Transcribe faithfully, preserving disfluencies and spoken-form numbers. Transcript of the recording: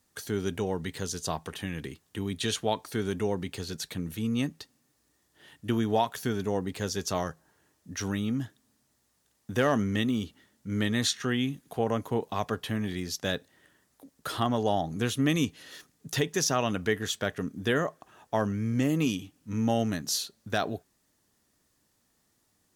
through the door because it's opportunity? Do we just walk through the door because it's convenient? Do we walk through the door because it's our dream? There are many ministry, quote-unquote, opportunities that come along. There's many, take this out on a bigger spectrum. There are many moments that will